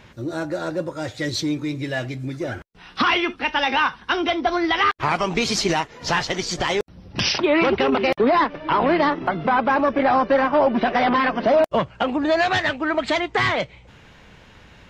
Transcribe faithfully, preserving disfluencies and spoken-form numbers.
Ang aga-aga baka siyansihin ko yung gilagid mo dyan. Hayop ka talaga! Ang ganda mong lalaki! Habang busy sila, sasalisi tayo. Huwag kang mag- Kuya, ako rin ha. Pagbaba mo, pina-opera ko, ubus ang kayamanan ko sa'yo. Oh, ang gulo na naman, ang gulo magsalita eh.